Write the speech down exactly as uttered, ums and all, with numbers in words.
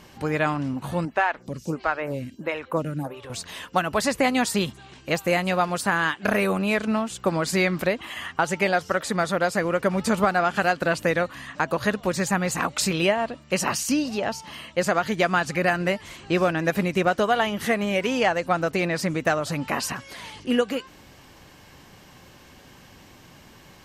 pudieron juntar por culpa de, del coronavirus. Bueno, pues este año sí, este año vamos a reunirnos como siempre, así que en las próximas horas seguro que muchos van a bajar al trastero a coger pues esa mesa auxiliar, esas sillas, esa vajilla más grande y bueno, en definitiva toda la ingeniería de cuando tienes invitados en casa. Y lo que